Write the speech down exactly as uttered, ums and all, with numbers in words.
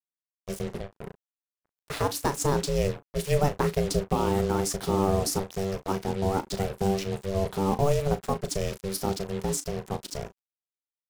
How's that sound to you? If you went back in to buy a nicer car or something, like a more up-to-date version of your car, or even a property, if you started investing in property,